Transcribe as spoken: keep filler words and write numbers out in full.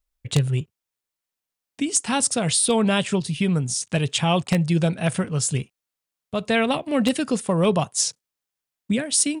These tasks are so natural to humans that a child can do them effortlessly, but they're a lot more difficult for robots. We are seeing